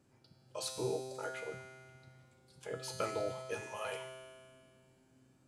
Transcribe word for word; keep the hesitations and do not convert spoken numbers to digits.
a spool, actually. I think I have a spindle in my